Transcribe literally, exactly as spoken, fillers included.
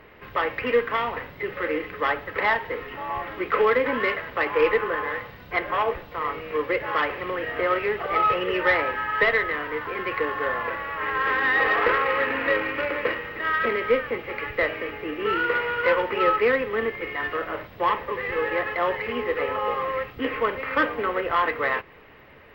by Peter Collins, who produced Rites of Passage. Recorded and mixed by David Leonard, and all the songs were written by Emily Saliers and Amy Ray, better known as Indigo Girls. In addition to cassettes and C Ds, there will be a very limited number of Swamp Ophelia L Ps available, each one personally autographed.